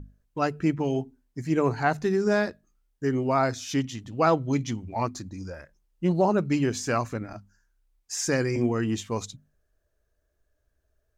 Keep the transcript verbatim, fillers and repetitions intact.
Black people, if you don't have to do that, then why should you? Why would you want to do that? You want to be yourself in a setting where you're supposed to